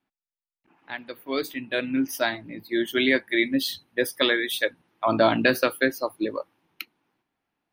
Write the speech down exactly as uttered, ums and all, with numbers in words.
And the first internal sign is usually a greenish discoloration on the undersurface of liver.